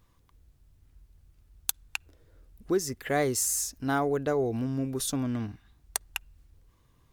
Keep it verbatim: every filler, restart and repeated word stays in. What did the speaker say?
Woedzi Christ na woda wɔ mo mu bosom no mu.